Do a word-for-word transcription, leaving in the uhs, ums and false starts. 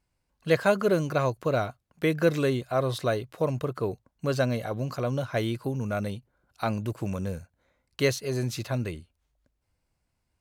लेखा गोरों ग्राहकफोरा बे गोरलै आर'जलाइ फर्मफोरखौ मोजाङै आबुं खालामनो हायैखौ नुनानै आं दुखु मोनो। (गेस एजेन्सि थान्दै)